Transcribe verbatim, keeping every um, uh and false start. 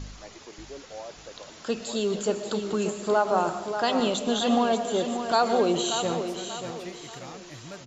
Какие у тебя тупые слова. Конечно же, мой отец. Кого еще?